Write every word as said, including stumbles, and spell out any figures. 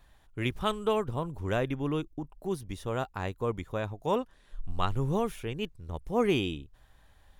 ৰিফাণ্ডৰ ধন ঘূৰাই দিবলৈ উৎকোচ বিচৰা আয়কৰ বিষয়াসকল মানুহৰ শ্ৰেণীত নপৰেই।